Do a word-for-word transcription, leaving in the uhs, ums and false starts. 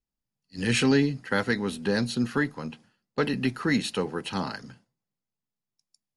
Initially, traffic was dense and frequent, but it decreased over time.